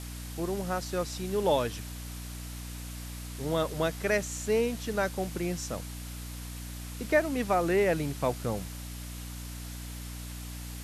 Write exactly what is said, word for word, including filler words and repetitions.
por um raciocínio lógico, uma, uma crescente na compreensão. E quero me valer, Aline Falcão,